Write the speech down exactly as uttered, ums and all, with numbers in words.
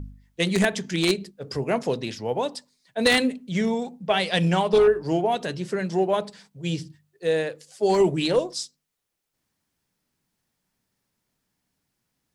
Then you have to create a program for this robot. And then you buy another robot, a different robot with uh, four wheels.